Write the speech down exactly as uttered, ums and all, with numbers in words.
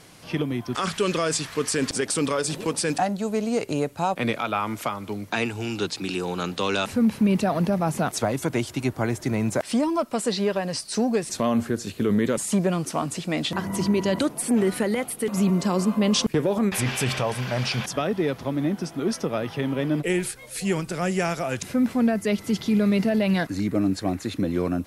Kilometer. achtunddreißig Prozent, sechsunddreißig Prozent. Ein Juwelier-Ehepaar. Eine Alarmfahndung. hundert Millionen Dollar. Fünf Meter unter Wasser. Zwei verdächtige Palästinenser. vierhundert Passagiere eines Zuges. zweiundvierzig Kilometer. siebenundzwanzig Menschen. achtzig Meter, Dutzende Verletzte. siebentausend Menschen. Vier Wochen. siebzigtausend Menschen. Zwei der prominentesten Österreicher im Rennen. Elf, vier und drei Jahre alt. fünfhundertsechzig Kilometer Länge. siebenundzwanzig Millionen.